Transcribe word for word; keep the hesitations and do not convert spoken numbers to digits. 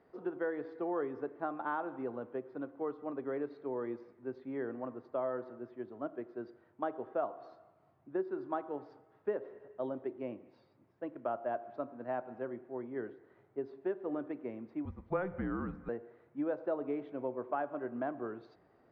To the various stories that come out of the Olympics, and of course one of the greatest stories this year and one of the stars of this year's Olympics is Michael Phelps. This is Michael's fifth Olympic Games. Think about that for something that happens every four years. His fifth Olympic Games. He was the flag bearer as the U S delegation of over five hundred members